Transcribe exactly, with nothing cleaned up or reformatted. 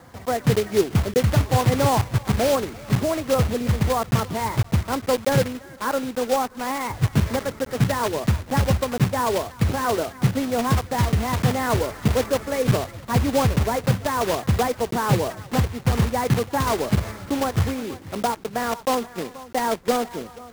fresher than you. And then jump on and off. I'm horny. The horny girls will even cross my path. I'm so dirty, I don't even wash my ass. Never took a shower, shower from a scour. Prouder, clean your house out in half an hour. What's your flavor? How you want it? Ripe or sour? Rifle power, smack you from the Eiffel Tower. Too much weed, I'm about to malfunction. Styles drunken.